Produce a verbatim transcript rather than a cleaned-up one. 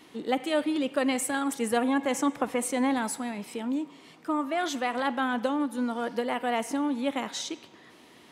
La théorie, les connaissances, les orientations professionnelles en soins infirmiers convergent vers l'abandon de la relation hiérarchique